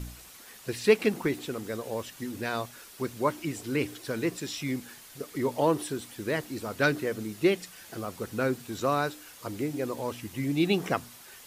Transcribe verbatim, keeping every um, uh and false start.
The second question I'm going to ask you now, with what is left. So let's assume your answers to that is I don't have any debt and I've got no desires. I'm then going to ask you, do you need income?